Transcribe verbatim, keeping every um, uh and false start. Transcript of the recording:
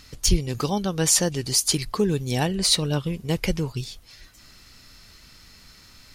bâtit une grande ambassade de style colonial sur la rue Nakadori.